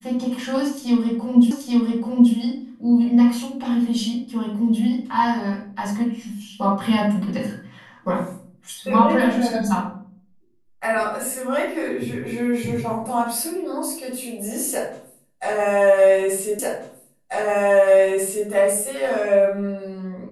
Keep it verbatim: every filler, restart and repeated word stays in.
fait quelque chose qui aurait conduit, qui aurait conduit, ou une action pas réfléchie qui aurait conduit à, euh, à ce que tu sois prêt à tout, peut-être. Voilà. Je C'est vois un peu vrai la chose comme que, ça. alors, c'est vrai que je, je, je- j'entends absolument ce que tu dis. Euh, c'est, euh, c'est assez, euh,